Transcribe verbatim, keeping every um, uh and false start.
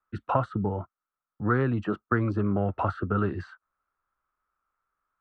is possible really just brings in more possibilities.